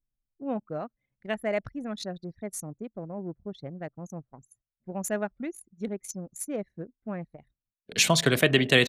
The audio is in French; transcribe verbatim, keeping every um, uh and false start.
ou encore grâce à la prise en charge des frais de santé pendant vos prochaines vacances en France. Pour en savoir plus, direction c f e point f r. Je pense que le fait d'habiter à l'étranger